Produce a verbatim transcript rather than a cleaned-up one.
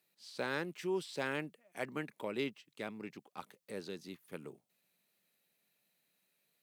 سین چھُ Saint Edmund college, کیمبرجُک اکھ اعزازی fellow.